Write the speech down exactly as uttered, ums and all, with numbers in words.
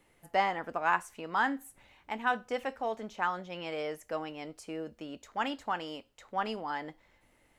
been over the last few months and how difficult and challenging it is going into the twenty twenty twenty-one